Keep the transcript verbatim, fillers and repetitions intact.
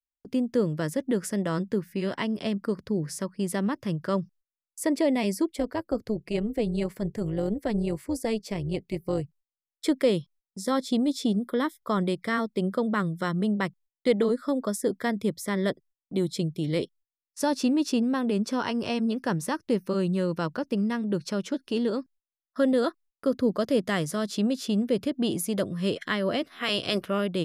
tin tưởng và rất được săn đón từ phía anh em cược thủ sau khi ra mắt thành công. Sân chơi này giúp cho các cược thủ kiếm về nhiều phần thưởng lớn và nhiều phút giây trải nghiệm tuyệt vời. Chưa kể, do chín mươi chín Club còn đề cao tính công bằng và minh bạch, tuyệt đối không có sự can thiệp gian lận, điều chỉnh tỷ lệ. Do chín mươi chín mang đến cho anh em những cảm giác tuyệt vời nhờ vào các tính năng được trau chuốt kỹ lưỡng. Hơn nữa, cược thủ có thể tải do chín mươi chín về thiết bị di động hệ iOS hay Android để